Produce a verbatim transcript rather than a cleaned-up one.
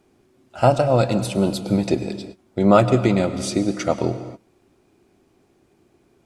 Had our instruments permitted it, we might have been able to see the trouble.